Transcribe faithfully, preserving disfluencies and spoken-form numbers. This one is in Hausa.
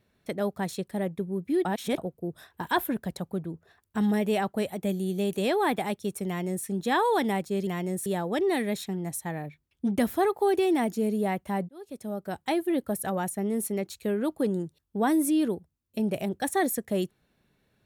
ta ɗauka shekarar dubu biyu da ashirin da uku a Afirka ta Kudu. Amma dai akwai dalilai da yawa da ake tunanin sun jawo wa Najeriya wannan rashin nasarar. Da farko dai Najeriya ta doke tawagar Ivory Coast a wasanninsu na cikin rukuni one zero inda 'yan ƙasar suka yi